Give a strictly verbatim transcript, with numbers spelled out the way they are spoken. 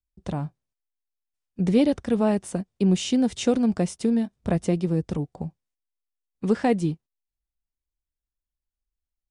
утра. Дверь открывается, и мужчина в черном костюме протягивает руку. «Выходи».